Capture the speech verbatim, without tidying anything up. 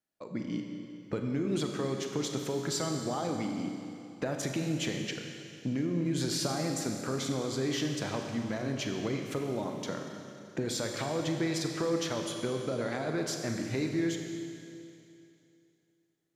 what we eat. But Noom's approach puts the focus on why we eat. That's a game changer. Noom uses science and personalization to help you manage your weight for the long term. Their psychology-based approach helps build better habits and behaviors